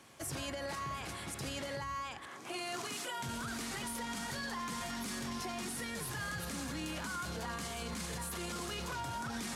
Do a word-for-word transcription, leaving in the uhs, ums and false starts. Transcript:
Speed the light, speed the light. Here we go, like satellites, chasing stars, we are blind. Still we grow.